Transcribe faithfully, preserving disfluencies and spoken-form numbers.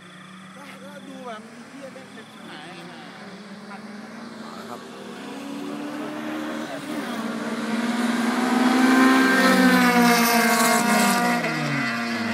ก็ดูแบบมีเที่ยเล่นเล็กหายครับ